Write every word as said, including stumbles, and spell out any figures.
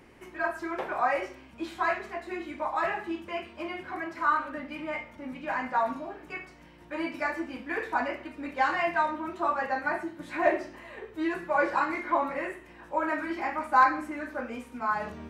Inspiration für euch. Ich freue mich natürlich über euer Feedback in den Kommentaren oder indem ihr dem Video einen Daumen hoch gibt. Wenn ihr die ganze Idee blöd fandet, gebt mir gerne einen Daumen runter, weil dann weiß ich Bescheid, wie das bei euch angekommen ist. Und dann würde ich einfach sagen, wir sehen uns beim nächsten Mal.